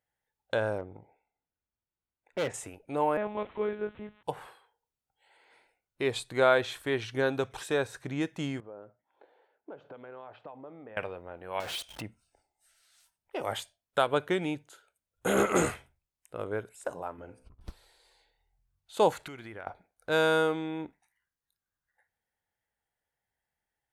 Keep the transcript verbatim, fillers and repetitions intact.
Um, é assim, não é uma coisa tipo... Oh, este gajo fez ganda processo criativa. Mas também não acho que está uma merda, mano. Eu acho tipo... Eu acho que está bacanito. Estão a ver? Sei lá, mano. Só o futuro dirá. Um...